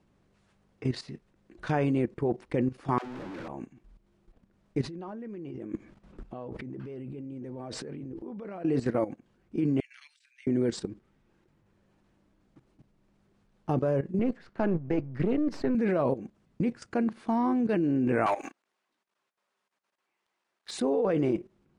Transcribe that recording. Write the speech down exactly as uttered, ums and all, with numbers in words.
ist keine Topfenfangraum. Es sind alle Miniden, auch in den Bergen, in dem Wasser, in überall ist Raum, in dem Universum. Aber nichts kann begrenzen Raum, nichts kann fangen Raum. So eine